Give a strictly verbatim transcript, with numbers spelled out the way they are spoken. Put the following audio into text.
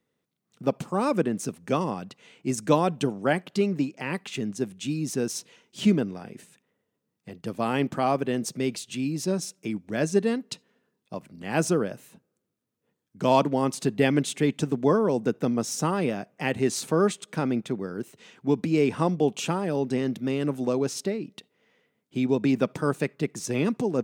The providence of God is God directing the actions of Jesus' human life. And divine providence makes Jesus a resident of Nazareth. God wants to demonstrate to the world that the Messiah, at his first coming to earth, will be a humble child and man of low estate. He will be the perfect example of